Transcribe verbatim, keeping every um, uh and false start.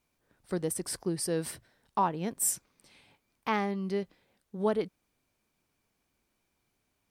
for this exclusive audience. And what it